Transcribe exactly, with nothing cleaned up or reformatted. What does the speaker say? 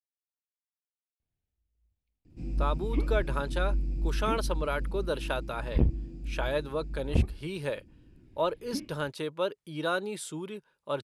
ताबूत का ढांचा कुषाण सम्राट को दर्शाता है, शायद वह कनिष्क ही है, और इस ढांचे पर ईरानी सूर्य और